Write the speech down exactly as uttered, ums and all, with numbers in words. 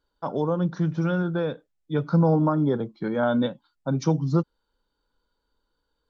Ha, oranın kültürüne de yakın olman gerekiyor. Yani hani çok zıt